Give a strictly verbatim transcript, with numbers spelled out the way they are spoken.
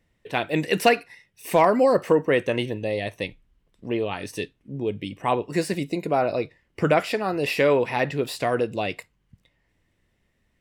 time. And it's like far more appropriate than even they, I think, realized it would be, probably. Because if you think about it, like, production on this show had to have started like